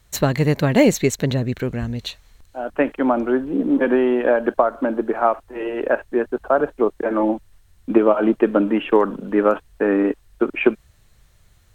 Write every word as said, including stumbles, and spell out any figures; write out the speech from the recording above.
ਸਵਾਗਤ ਹੈ ਤੁਹਾਡਾ S P S Punjabi programme ਵਿੱਚ। Thank you Manpreet ji. ਮੇਰੇ ਡਿਪਾਰਟਮੈਂਟ ਦੇ ਬਿਹਾਫ ਤੇ ਐਸ ਪੀ ਐਸ ਦੇ ਸਾਰੇ ਸਰੋਤਿਆਂ ਨੂੰ ਦੀਵਾਲੀ ਤੇ ਬੰਦੀ ਛੋੜ ਦਿਵਸ ਤੇ ਸ਼ੁਭ